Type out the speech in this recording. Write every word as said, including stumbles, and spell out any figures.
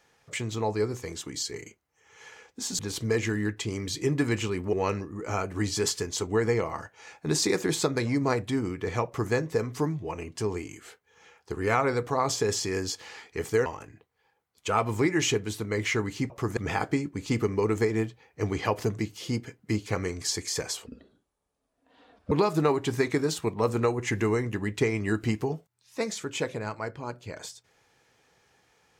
and all the other things we see. This is just measure your teams individually, one uh, resistance of where they are, and to see if there's something you might do to help prevent them from wanting to leave. The reality of the process is, if they're on, the job of leadership is to make sure we keep them happy, we keep them motivated, and we help them be, keep becoming successful. Would love to know what you think of this. Would love to know what you're doing to retain your people. Thanks for checking out my podcast.